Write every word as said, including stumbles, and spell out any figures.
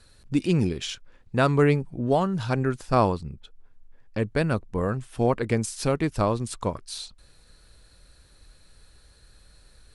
The English, numbering one hundred thousand, at Bannockburn fought against thirty thousand Scots.